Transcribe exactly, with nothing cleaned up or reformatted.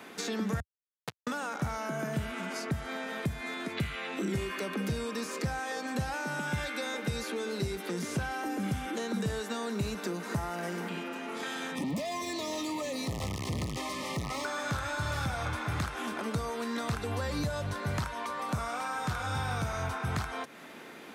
My eyes look up to the sky and I got this relief inside, and there's no need to hide. I'm going all the way up. I'm going all the way up.